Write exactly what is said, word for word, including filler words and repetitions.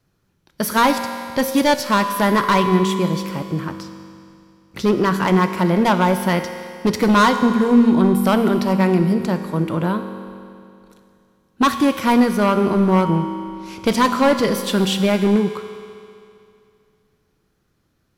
Es reicht, dass jeder Tag seine eigenen Schwierigkeiten hat. Klingt nach einer Kalenderweisheit mit gemalten Blumen und Sonnenuntergang im Hintergrund, oder? Mach dir keine Sorgen um morgen. Der Tag heute ist schon schwer genug.